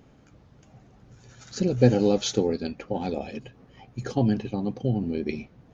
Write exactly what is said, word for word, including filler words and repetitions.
Still a better love story than Twilight, he commented on a porn movie.